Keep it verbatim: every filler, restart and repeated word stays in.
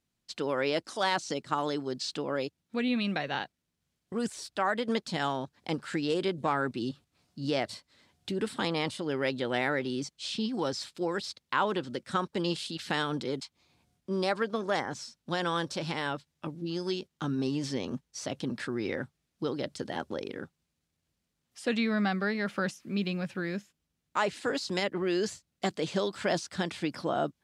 story, a classic Hollywood story. What do you mean by that? Ruth started Mattel and created Barbie, yet due to financial irregularities, she was forced out of the company she founded. Nevertheless, went on to have a really amazing second career. We'll get to that later. So do you remember your first meeting with Ruth? I first met Ruth at the Hillcrest Country Club.